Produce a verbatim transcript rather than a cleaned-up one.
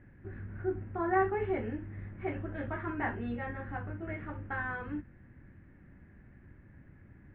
คือตอนแรกก็เห็นเห็นคนอื่นเขาทำแบบนี้กันนะคะก็เลยทำตาม